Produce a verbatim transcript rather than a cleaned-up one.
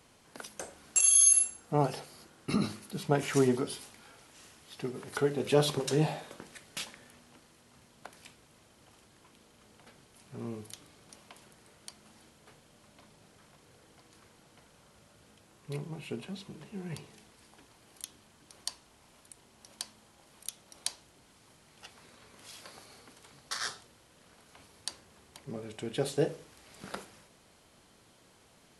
Right, just make sure you've got still got the correct adjustment there. Mm. Not much adjustment here, eh? Might have to adjust that.